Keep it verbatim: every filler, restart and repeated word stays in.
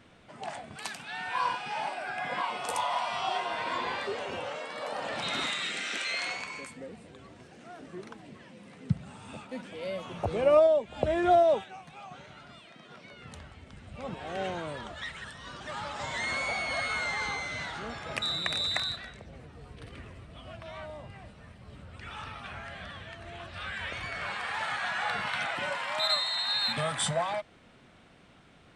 Middle! Middle! Come on! Dirk Swire.